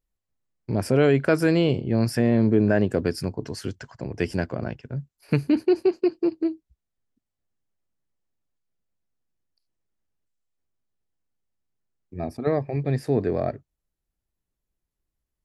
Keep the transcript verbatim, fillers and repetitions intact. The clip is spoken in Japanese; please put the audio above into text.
まあ、それを行かずによんせんえんぶん何か別のことをするってこともできなくはないけどね。まあ、それは本当にそうではある。